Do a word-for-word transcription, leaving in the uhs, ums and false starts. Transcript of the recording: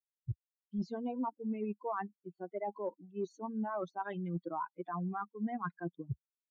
Gizon-emakume bikoan, esaterako, gizon da osagai neutroa eta emakume markatua.